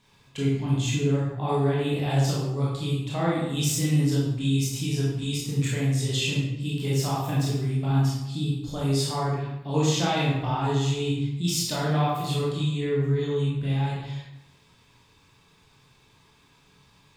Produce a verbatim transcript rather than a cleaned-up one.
three-point shooter already as a rookie. Tari Eason is a beast. He's a beast in transition. He gets offensive rebounds. He plays hard. Ochai Agbaji, he started off his rookie year really bad.